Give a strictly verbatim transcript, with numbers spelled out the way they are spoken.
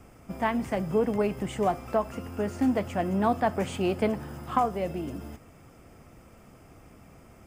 Time is a good way to show a toxic person that you are not appreciating how they're being.